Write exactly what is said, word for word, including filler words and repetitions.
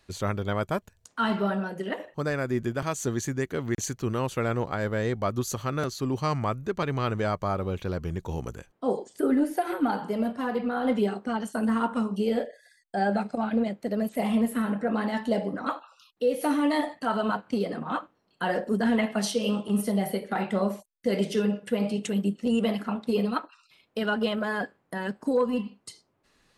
ස්ටහන්ට නැවතත් අයිබෝන් මధుර. හොඳයි නදී දෙදහස් විසි දෙක විසි තුන ඔස්ට්‍රේලියානු අයවැයේ බදු සහන සුළු හා මධ්‍ය පරිමාණ ව්‍යාපාරවලට ලැබෙන්නේ කොහොමද? ඔව් සුළු සහ මධ්‍යම පරිමාණ ව්‍යාපාර සඳහා පහුගිය වකවානු ඇත්තටම සෑහෙන සහන ප්‍රමාණයක් ලැබුණා. ඒ සහන තවමත් තියෙනවා. අර උදාහරණයක් වශයෙන් instant asset write off thirty June twenty twenty-three වෙනකම් තියෙනවා. ඒ වගේම COVID